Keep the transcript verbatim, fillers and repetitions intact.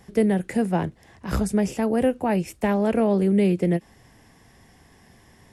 Dyna'r cyfan, achos mae llawer o'r gwaith dal ar ôl i'w wneud yn y